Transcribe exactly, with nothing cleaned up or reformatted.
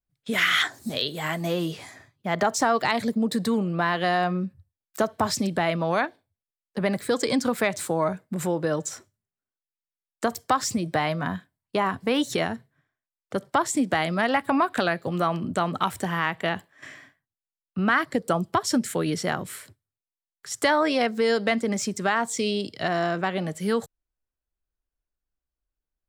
Ja, nee, ja, nee. Ja, dat zou ik eigenlijk moeten doen. Maar um, dat past niet bij me, hoor. Daar ben ik veel te introvert voor, bijvoorbeeld. Dat past niet bij me. Ja, weet je, dat past niet bij me. Lekker makkelijk om dan, dan af te haken. Maak het dan passend voor jezelf. Stel je wil, bent in een situatie uh, waarin het heel